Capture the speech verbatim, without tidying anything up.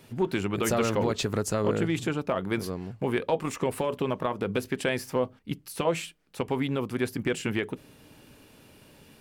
buty, żeby dojść Całe do szkoły. Całe w błocie wracały. Oczywiście, że tak. Więc mówię, oprócz komfortu naprawdę bezpieczeństwo i coś, co powinno w dwudziestym pierwszym wieku